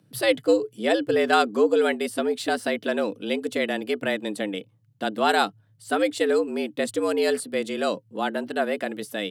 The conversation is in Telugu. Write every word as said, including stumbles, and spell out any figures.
వెబ్సైట్కు యెల్ప్ లేదా గూగుల్ వంటి సమీక్షా సైట్లను లింక్ చేయడానికి ప్రయత్నించండి, తద్వారా సమీక్షలు మీ టెస్టిమోనియల్స్ పేజీలో వాటంతట అవే కనిపిస్తాయి.